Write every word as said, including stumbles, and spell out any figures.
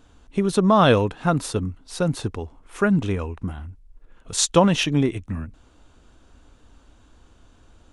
He was a mild, handsome, sensible, friendly old man, astonishingly ignorant.